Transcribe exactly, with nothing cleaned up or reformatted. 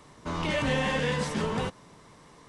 ¿Quién eres tú?